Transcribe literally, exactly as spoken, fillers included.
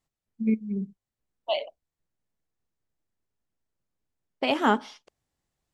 Ừ. Vậy, vậy hả?